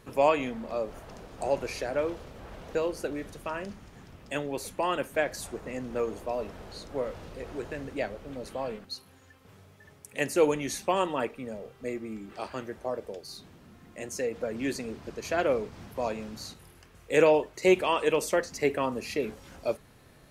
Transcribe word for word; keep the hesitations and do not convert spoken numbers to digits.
volume of all the shadow pills that we have to find, and we'll spawn effects within those volumes, or within yeah within those volumes. And so when you spawn like you know maybe a hundred particles, and say by using it with the shadow volumes, it'll take on it'll start to take on the shape of